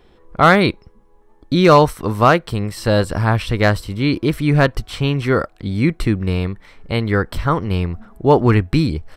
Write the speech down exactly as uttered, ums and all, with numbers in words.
Alright, Eolf Viking says, hashtag Ask T G, if you had to change your YouTube name and your account name, what would it be?